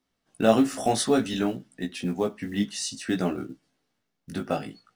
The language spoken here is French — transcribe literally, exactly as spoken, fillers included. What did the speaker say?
La rue François-Villon est une voie publique située dans le de Paris.